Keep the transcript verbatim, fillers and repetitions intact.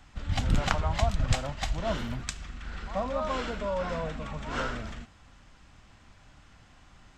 Burada falan var mı? Vuralım mı? Kalına fazla da o yavaşta kontrol edelim.